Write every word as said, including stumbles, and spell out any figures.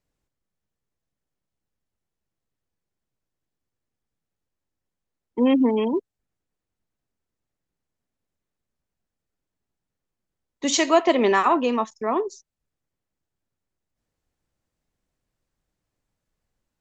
Uhum. Tu chegou a terminar o Game of Thrones?